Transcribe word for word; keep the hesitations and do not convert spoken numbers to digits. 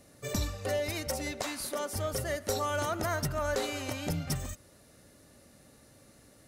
विश्वास से छलना करी